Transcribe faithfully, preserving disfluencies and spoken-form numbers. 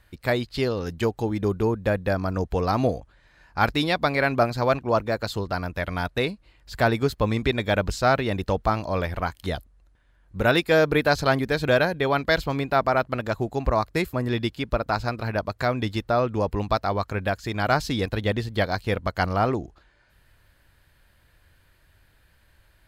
Kaicil Joko Widodo Dada Manopolamo. Artinya pangeran bangsawan keluarga Kesultanan Ternate, sekaligus pemimpin negara besar yang ditopang oleh rakyat. Beralih ke berita selanjutnya, Saudara. Dewan Pers meminta aparat penegak hukum proaktif menyelidiki peretasan terhadap akun digital dua puluh empat awak redaksi narasi yang terjadi sejak akhir pekan lalu.